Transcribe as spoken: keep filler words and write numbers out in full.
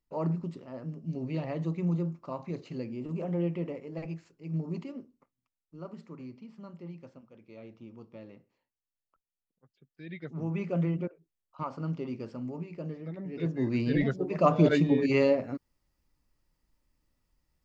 और भी कुछ मूवियाँ हैं जो कि मुझे काफी अच्छी लगी है, जो कि अंडररेटेड है। लाइक एक, एक मूवी थी, लव स्टोरी थी, सनम तेरी कसम करके आई थी बहुत पहले। अच्छा, तेरी वो कसम। भी एक अंडररेटेड। हाँ, सनम तेरी कसम, वो भी एक सनम अंडररेटेड ते, ते, मूवी ही तेरी है, वो कसम भी मतलब काफी यार अच्छी ये मूवी है।